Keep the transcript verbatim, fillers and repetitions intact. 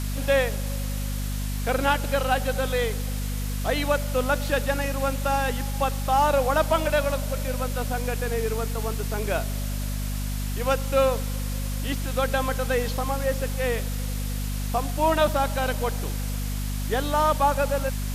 ಕರ್ನಾಟಕ ರಾಜ್ಯದಲ್ಲಿ ಐವತ್ತು ಲಕ್ಷ ಜನ ಇರುವಂತ ಇಪ್ಪತ್ತಾರು ಒಳಪಂಗಡಗಳನ್ನು ಕೊಟ್ಟಿರುವಂತ ಸಂಘಟನೆ ಇರುವಂತ ಒಂದು ಸಂಘ. ಇವತ್ತು ಇಷ್ಟು ದೊಡ್ಡ ಮಟ್ಟದ ಈ ಸಮಾವೇಶಕ್ಕೆ ಸಂಪೂರ್ಣ ಸಹಕಾರ ಕೊಟ್ಟು ಎಲ್ಲ ಭಾಗದಲ್ಲಿ